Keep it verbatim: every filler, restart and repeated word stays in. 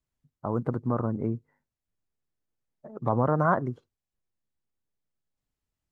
او انت بتمرن ايه؟ بمرن عقلي.